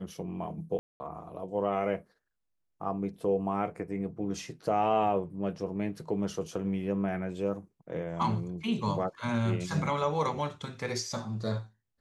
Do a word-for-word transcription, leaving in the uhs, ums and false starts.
insomma un po' a lavorare ambito marketing e pubblicità, maggiormente come social media manager. Ah, ehm, figo, eh, sembra un lavoro molto interessante.